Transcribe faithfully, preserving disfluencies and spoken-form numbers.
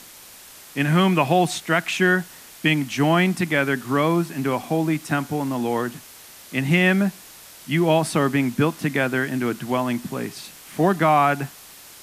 in whom the whole structure, being joined together, grows into a holy temple in the Lord. In him you also are being built together into a dwelling place for God